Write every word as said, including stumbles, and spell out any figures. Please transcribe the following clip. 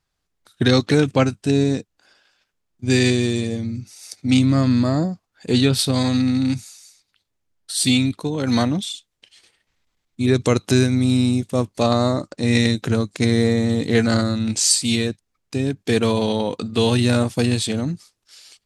Creo que de parte de mi mamá, ellos son cinco hermanos. Y de parte de mi papá, eh, creo que eran siete, pero dos ya fallecieron.